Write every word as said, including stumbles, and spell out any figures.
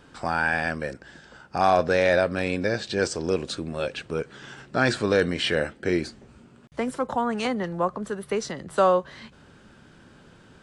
climb and all that. I mean, that's just a little too much, but thanks for letting me share. Peace. Thanks for calling in and welcome to the station. So